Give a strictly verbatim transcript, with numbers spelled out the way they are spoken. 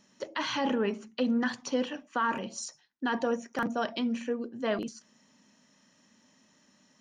Oherwydd ei natur farus, nad oedd ganddo unrhyw ddewis.